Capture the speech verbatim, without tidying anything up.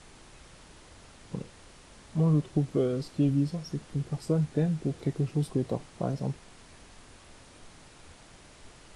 Ouais. Moi, je trouve euh, ce qui est visant, c'est qu'une personne t'aime pour quelque chose que t'as. Par exemple,